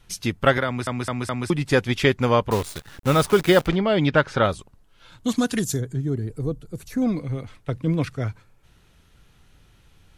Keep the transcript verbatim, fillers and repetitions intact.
программы самые-самые будете отвечать на вопросы. Но, насколько я понимаю, не так сразу. Ну, смотрите, Юрий, вот в чем, так немножко